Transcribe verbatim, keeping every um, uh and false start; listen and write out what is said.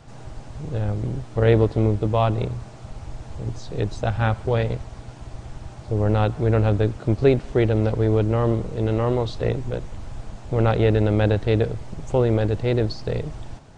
um, we're able to move the body. It's it's the halfway. So we're not we don't have the complete freedom that we would norm in a normal state, but we're not yet in a meditative, fully meditative state.